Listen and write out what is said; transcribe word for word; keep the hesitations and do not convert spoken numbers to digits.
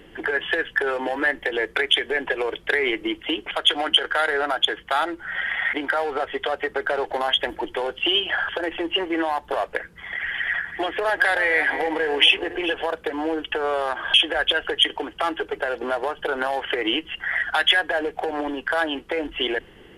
Găsesc momentele precedentelor trei ediții. Facem o încercare în acest an, din cauza situației pe care o cunoaștem cu toții, să ne simțim din nou aproape. Măsura în care vom reuși depinde foarte mult și de această circumstanță pe care dumneavoastră ne oferiți, aceea de a le comunica intențiile